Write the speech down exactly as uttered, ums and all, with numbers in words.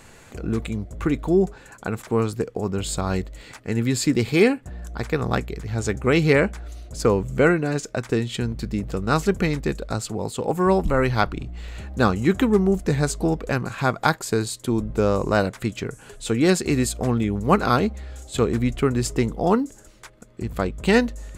looking pretty cool. And of course the other side. And if you see the hair, I kind of like it. It has a gray hair, so very nice attention to detail, nicely painted as well. So overall, very happy. Now you can remove the head sculpt and have access to the light up feature. So yes, it is only one eye. So if you turn this thing on, if I can't,